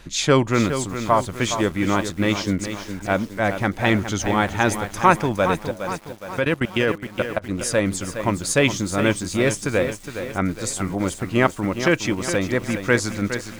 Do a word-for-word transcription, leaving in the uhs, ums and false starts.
Children, it's sort of part officially of the United Nations um, uh, campaign, which is why it has the title that it does. But every year we end up having the same sort of conversations. I noticed yesterday, um, just sort of almost picking up from what Churchill was saying, Deputy President